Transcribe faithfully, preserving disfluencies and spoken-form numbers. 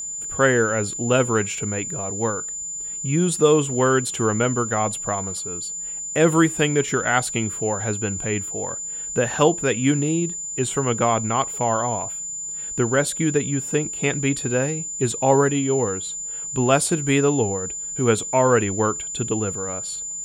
prayer as leverage to make God work. Use those words to remember God's promises. Everything that you're asking for has been paid for. The help that you need is from a God not far off. The rescue that you think can't be today is already yours. Blessed be the Lord, who has already worked to deliver us.